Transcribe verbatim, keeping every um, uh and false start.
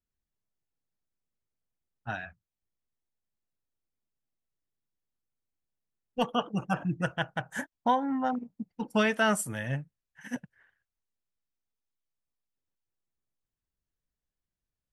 はい。そうなんだ。ほんまに超えたんすね。